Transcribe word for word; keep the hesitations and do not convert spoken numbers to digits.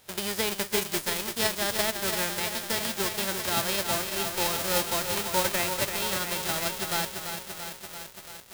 User interface design किया जाता है प्रोग्रामेटिकली, जो कि हम जावा या Kotlin code Kotlin code right करते हैं। यहाँ मैं जावा की बात